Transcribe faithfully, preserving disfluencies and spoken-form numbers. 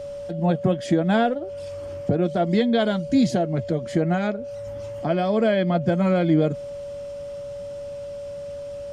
nuestro accionar, pero también garantiza nuestro accionar a la hora de mantener la libertad.